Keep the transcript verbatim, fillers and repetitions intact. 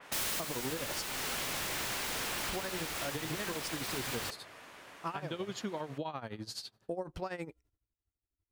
of a list playing a Mineral Series list. And those who are wise or playing